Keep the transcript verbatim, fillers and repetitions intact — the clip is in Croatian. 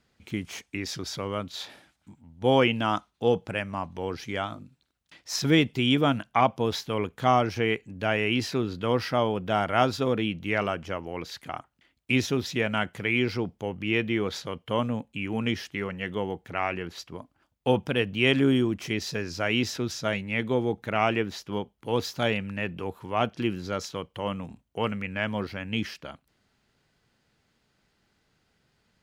Kić Isusovac, vojna oprema Božja. Sveti Ivan apostol kaže da je Isus došao da razori djela đavolska. Isus je na križu pobjedio Sotonu i uništio njegovo kraljevstvo. Opredjeljujući se za Isusa i njegovo kraljevstvo, postajem nedohvatljiv za Sotonu. On mi ne može ništa.